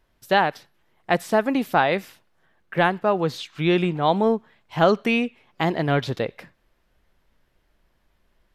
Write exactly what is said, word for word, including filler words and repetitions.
that at seventy-five, Grandpa was really normal, healthy, and energetic.